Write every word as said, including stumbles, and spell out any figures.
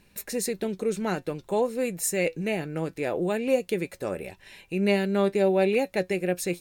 Αύξηση των κρουσμάτων COVID σε Νέα Νότια Ουαλία και Βικτόρια. Η Νέα Νότια Ουαλία κατέγραψε